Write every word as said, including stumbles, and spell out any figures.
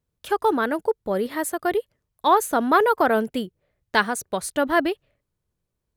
ଶିକ୍ଷକମାନଙ୍କୁ ପରିହାସ କରି ଅସମ୍ମାନ କରନ୍ତି, ତାହା ସ୍ପଷ୍ଟ ଭାବେ